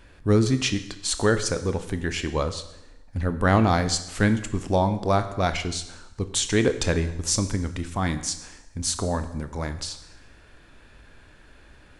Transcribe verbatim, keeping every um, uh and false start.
Rosy-cheeked, square-set little figure she was, and her brown eyes, fringed with long black lashes, looked straight at Teddy with something of defiance and scorn in their glance.